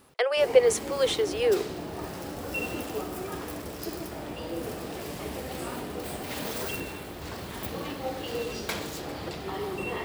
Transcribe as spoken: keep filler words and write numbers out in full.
And we have been as foolish as you.